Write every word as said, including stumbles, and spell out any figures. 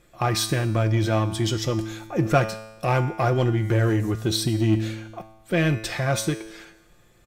I stand by these albums. These are some, in fact, I'm, I want to be buried with this C D. Fantastic.